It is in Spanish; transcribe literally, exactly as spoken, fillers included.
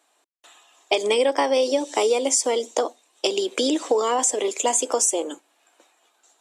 el negro cabello caíale suelto, el hipil jugaba sobre el clásico seno.